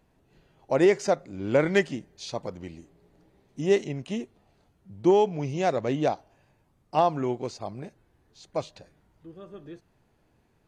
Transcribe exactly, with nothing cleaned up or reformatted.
और एक साथ लड़ने की शपथ भी ली। ये इनकी दो मुहिया रवैया आम लोगों को सामने स्पष्ट है। दूसरा सर, देश